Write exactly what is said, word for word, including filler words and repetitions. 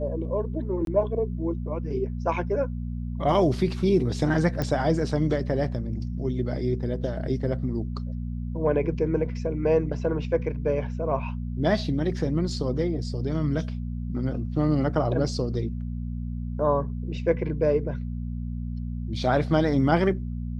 الاردن والمغرب والسعوديه، صح كده؟ اه وفي كتير، بس انا عايزك أس... عايز اسامي بقى ثلاثه منهم. قول لي بقى ايه ثلاثه، اي ثلاث ملوك. هو انا جبت الملك سلمان بس انا مش فاكر الباقي صراحه. ماشي، الملك سلمان السعوديه، السعوديه مملكه، مم- اسمها المملكه العربيه السعوديه. اه مش فاكر الباقي بقى. مش عارف ملك المغرب؟